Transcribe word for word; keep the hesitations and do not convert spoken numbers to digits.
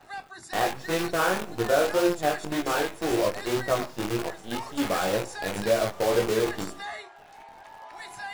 At the same time, developers have to be mindful of income ceiling of E C buyers and their affordability.